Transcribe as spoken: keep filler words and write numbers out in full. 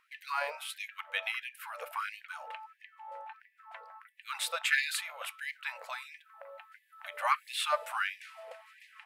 tines that would be needed for the final build. Once the chassis was prepped and cleaned, we dropped the subframe